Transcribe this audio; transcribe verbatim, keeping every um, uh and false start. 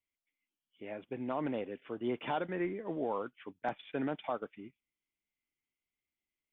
He has been nominated for the Academy Award for Best Cinematography.